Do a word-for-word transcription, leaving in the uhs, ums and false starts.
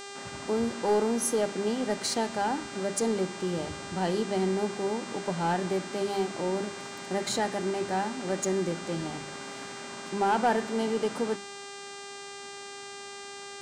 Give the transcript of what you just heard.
उन और उनसे अपनी रक्षा का वचन लेती है। भाई बहनों को उपहार देते हैं और रक्षा करने का वचन देते हैं। महाभारत में भी देखो